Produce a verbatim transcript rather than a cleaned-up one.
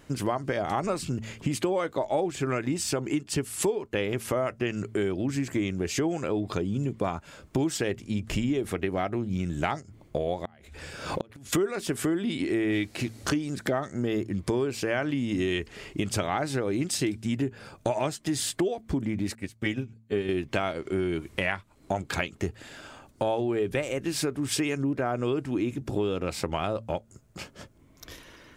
Svanberg Andersen, historiker og journalist, som indtil få dage før den øh, russiske invasion af Ukraine var bosat i Kiev, for det var du i en lang årrække. Og du følger selvfølgelig øh, krigens gang med en både særlig øh, interesse og indsigt i det, og også det storpolitiske spil, øh, der øh, er omkring det. Og øh, hvad er det så, du ser nu, der er noget, du ikke bryder dig så meget om?